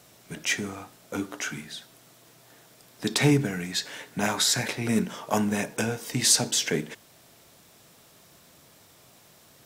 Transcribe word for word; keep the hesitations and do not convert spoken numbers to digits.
mature oak trees. The tayberries now settle in on their earthy substrate,